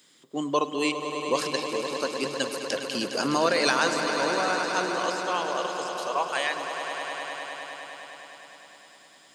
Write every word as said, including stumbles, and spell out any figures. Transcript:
تكون برضو ايه واخد احتياطاتك جدا في التركيب. اما ورق العزل هو حل اسرع وارخص بصراحه يعني.